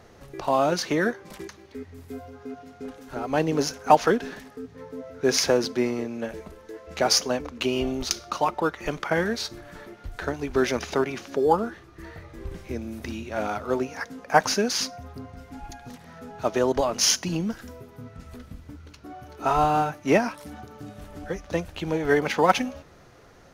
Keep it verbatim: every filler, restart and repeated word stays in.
pause here. Uh, my name is Alfred. This has been Gaslamp Games Clockwork Empires, currently version thirty-four in the uh, early access, available on Steam. Uh, yeah. Great, thank you very much for watching.